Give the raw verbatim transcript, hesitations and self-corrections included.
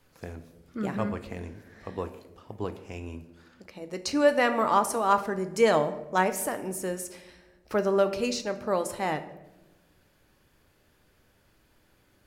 Fan. Yeah. Public hanging. Public public hanging. Okay. The two of them were also offered a dill, life sentences, for the location of Pearl's head.